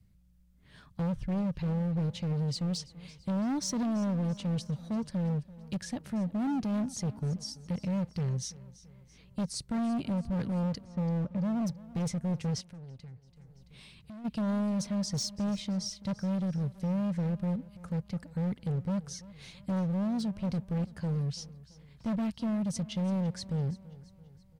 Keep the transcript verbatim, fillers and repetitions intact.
All three are power wheelchair users, and they're all sitting in their wheelchairs the whole time, except for one dance sequence that Eric does. It's spring in Portland, so everyone's basically dressed for winter. Eric and Lilia's house is spacious, decorated with very vibrant, eclectic art and books, and the walls are painted bright colors. Their backyard is a giant expanse.